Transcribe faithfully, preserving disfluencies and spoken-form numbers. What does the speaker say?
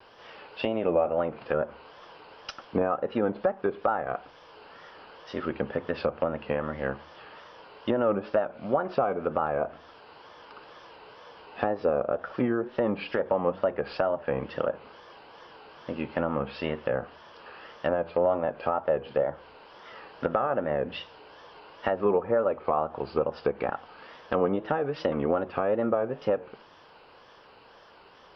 So you need a lot of length to it. Now, if you inspect this biop, see if we can pick this up on the camera here, you'll notice that one side of the biop has a, a clear, thin strip, almost like a cellophane to it. I think you can almost see it there. And that's along that top edge there. The bottom edge has little hair-like follicles that'll stick out. And when you tie this in, you want to tie it in by the tip,